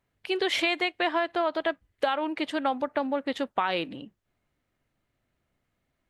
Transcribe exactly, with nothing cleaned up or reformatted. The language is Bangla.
কিন্তু সে দেখবে হয়তো অতটা দারুণ কিছু নম্বর টম্বর কিছু পায়নি।